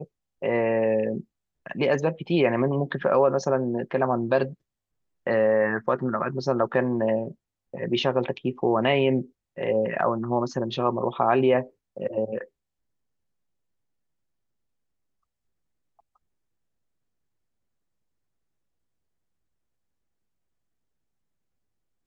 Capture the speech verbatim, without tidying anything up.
آه، ليه اسباب كتير يعني. من- ممكن في الاول مثلا نتكلم عن برد، آه، في وقت من الاوقات مثلا لو كان آه، بيشغل تكييف وهو نايم، آه، او ان هو مثلا بيشغل مروحه عاليه. آه،